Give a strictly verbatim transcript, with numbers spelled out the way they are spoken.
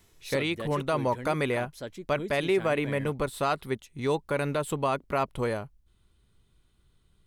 ਸ਼ਰੀਕ ਹੋਣ ਦਾ ਮੌਕਾ ਮਿਲਿਆ, ਪਰ ਪਹਿਲੀ ਵਾਰੀ ਮੈਨੂੰ ਬਰਸਾਤ ਵਿੱਚ ਯੋਗ ਕਰਨ ਦਾ ਸੁਭਾਗ ਪ੍ਰਾਪਤ ਹੋਇਆ।